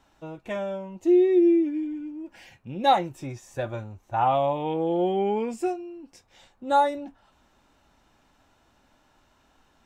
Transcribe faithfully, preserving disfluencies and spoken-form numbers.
Welcome to ninety-seven thousand nine